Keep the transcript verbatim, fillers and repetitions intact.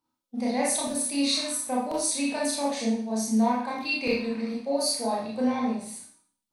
The rest of the station's proposed reconstruction was not completed due to the post war economies.